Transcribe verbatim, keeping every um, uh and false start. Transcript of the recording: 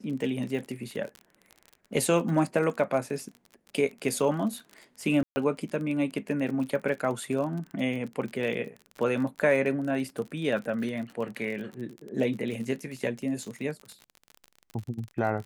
inteligencia artificial. Eso muestra lo capaces que, que somos. Sin embargo, aquí también hay que tener mucha precaución eh, porque podemos caer en una distopía también, porque el- la inteligencia artificial tiene sus riesgos. Ujú, claro.